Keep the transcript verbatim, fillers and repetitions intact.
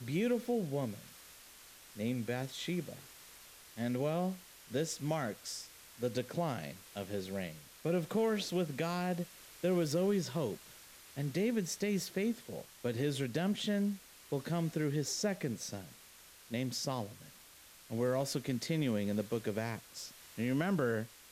beautiful woman named Bathsheba. And well, this marks the decline of his reign. But of course, with God, there was always hope. And David stays faithful, but his redemption will come through his second son, named Solomon. And we're also continuing in the book of Acts. And you remember,